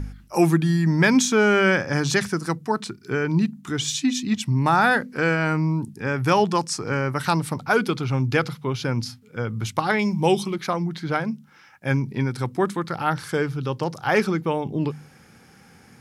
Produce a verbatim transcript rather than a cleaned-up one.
Over die mensen zegt het rapport uh, niet precies iets, maar uh, uh, wel dat uh, we gaan ervan uit dat er zo'n dertig procent uh, besparing mogelijk zou moeten zijn. En in het rapport wordt er aangegeven dat dat eigenlijk wel een onder...